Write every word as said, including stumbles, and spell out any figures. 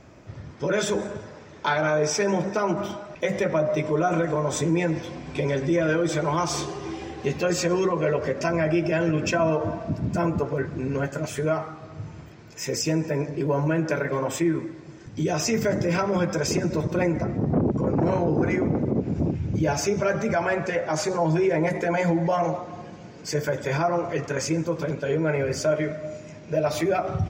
Por eso agradecemos tanto este particular reconocimiento que en el día de hoy se nos hace. Y estoy seguro que los que están aquí, que han luchado tanto por nuestra ciudad, se sienten igualmente reconocidos. Y así festejamos el trescientos treinta con nuevo brío. Y así prácticamente hace unos días, en este mes urbano, se festejaron el trescientos treinta y uno aniversario de la ciudad.